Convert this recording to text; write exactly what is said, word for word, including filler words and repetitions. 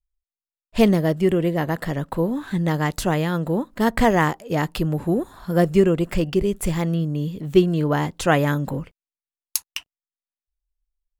Hena gathiũrũrĩ ga gakarakũ na ga triangle. Ga kara ya kĩmuhu, gathiũrũrĩ kaingĩrĩte hanini thĩinĩ wa triangle.